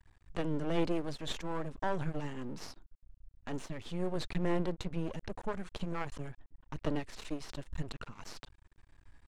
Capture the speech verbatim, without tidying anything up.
Then the lady was restored of all her lands, and Sir Hugh was commanded to be at the court of King Arthur at the next feast of Pentecost.